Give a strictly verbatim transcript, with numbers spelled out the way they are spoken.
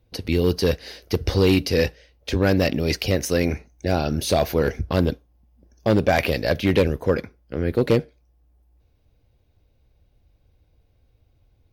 to be able to, to play to, to run that noise canceling um, software on the on the back end after you're done recording. I'm like, okay.